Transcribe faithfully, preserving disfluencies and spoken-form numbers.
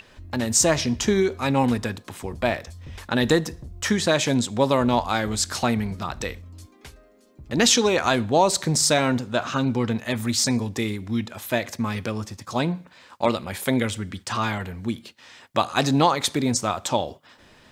And then session two, I normally did before bed. And I did two sessions whether or not I was climbing that day. Initially, I was concerned that hangboarding every single day would affect my ability to climb, or that my fingers would be tired and weak, but I did not experience that at all.